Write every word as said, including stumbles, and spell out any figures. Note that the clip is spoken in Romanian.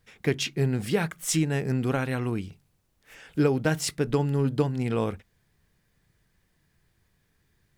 căci în veac ține îndurarea Lui. Lăudați pe Domnul domnilor,